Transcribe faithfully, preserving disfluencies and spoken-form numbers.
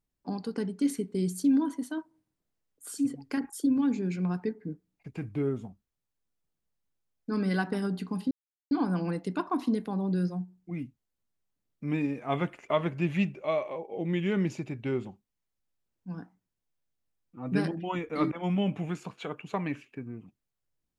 En totalité, c'était six mois, c'est ça? Six, Six mois. quatre, six mois, je ne me rappelle plus. C'était deux ans. Non, mais la période du confinement, on n'était pas confinés pendant deux ans. Oui, mais avec, avec des vides euh, au milieu, mais c'était deux ans. Ouais. À des Ben, moments, à des moments, on pouvait sortir à tout ça, mais c'était deux ans.